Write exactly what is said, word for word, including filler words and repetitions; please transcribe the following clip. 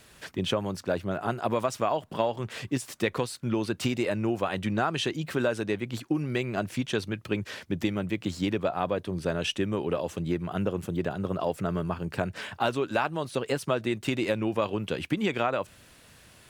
Den schauen wir uns gleich mal an. Aber was wir auch brauchen, ist der kostenlose T D R Nova. Ein dynamischer Equalizer, der wirklich Unmengen an Features mitbringt, mit dem man wirklich jede Bearbeitung seiner Stimme oder auch von jedem anderen, von jeder anderen Aufnahme machen kann. Also laden wir uns doch erstmal den T D R Nova runter. Ich bin hier gerade auf